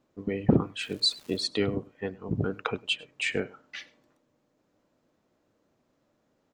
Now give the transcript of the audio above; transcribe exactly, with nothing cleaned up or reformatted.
The way it functions is still an open conjecture.